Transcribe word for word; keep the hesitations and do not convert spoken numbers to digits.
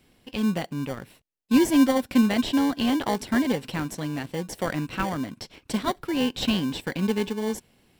in Bettendorf, using both conventional and alternative counseling methods for empowerment to help create change for individuals